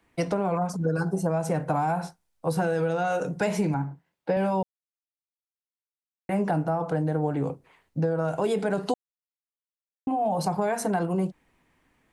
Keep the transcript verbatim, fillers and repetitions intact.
que todo lo hablas hacia adelante y se va hacia atrás. O sea, de verdad, pésima. Pero me ha encantado aprender voleibol. De verdad. Oye, pero tú, ¿cómo, o sea, juegas en algún equipo?